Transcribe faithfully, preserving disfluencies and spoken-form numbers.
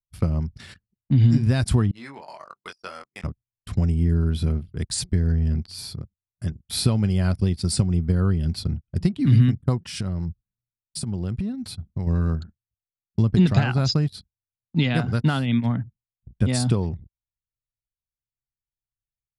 um, mm-hmm. that's where you are with, uh, you know, twenty years of experience and so many athletes and so many variants. And I think you mm-hmm. even coach um, some Olympians or Olympic trials past. athletes. Yeah, yeah not anymore. That's yeah. still